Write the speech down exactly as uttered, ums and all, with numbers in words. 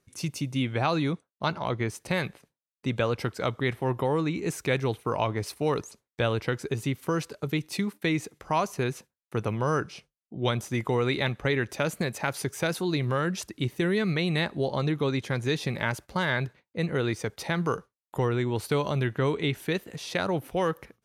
T T D value on August tenth. The Bellatrix upgrade for Gorlie is scheduled for August fourth. Bellatrix is the first of a two-phase process for the merge. Once the Gorlie and Praetor testnets have successfully merged, Ethereum mainnet will undergo the transition as planned in early September. Gorlie will still undergo a fifth shadow fork